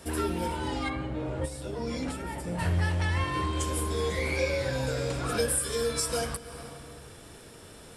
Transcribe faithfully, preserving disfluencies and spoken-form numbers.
Slowly drifting, drifting, and it feels like